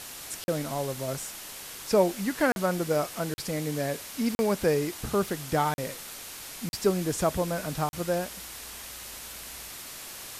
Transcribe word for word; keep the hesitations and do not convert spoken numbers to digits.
It's killing all of us. So you're kind of under the understanding that even with a perfect diet, you still need to supplement on top of that?